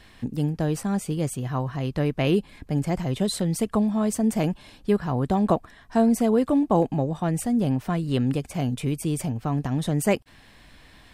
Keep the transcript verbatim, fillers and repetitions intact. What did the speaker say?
應對沙士嘅時候係對比，並且提出信息公開申請，要求當局向社會公布武漢新型肺炎疫情處置情況等信息。